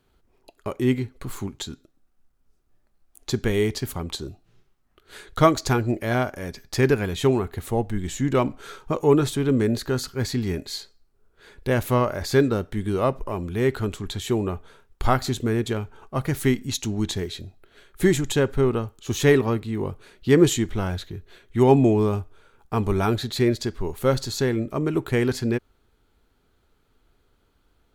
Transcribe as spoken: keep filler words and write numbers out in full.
og ikke på fuld tid. Tilbage til fremtiden. Kongstanken er, at tætte relationer kan forebygge sygdom og understøtte menneskers resiliens. Derfor er centret bygget op om lægekonsultationer, praksismanager og café i stueetagen, fysioterapeuter, socialrådgiver, hjemmesygeplejerske, jordmoder, ambulancetjeneste på første salen og med lokaler til net.